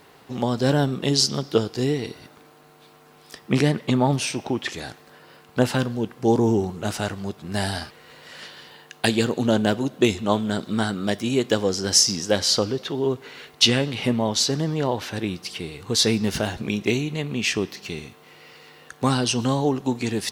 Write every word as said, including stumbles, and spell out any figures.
مادرم اذن داده. میگن امام سکوت کرد، نفرمود برو، نفرمود نه. اگر اونا نبود بهنام محمدی دوازده سیزده ساله تو جنگ حماسه نمی آفرید که، حسین فهمیده ای نمی شد که. ما از اونا الگو گرفتیم.